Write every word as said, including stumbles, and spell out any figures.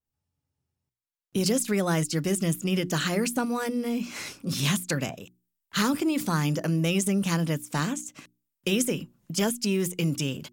You just realized your business needed to hire someone yesterday. How can you find amazing candidates fast? Easy. Just use Indeed.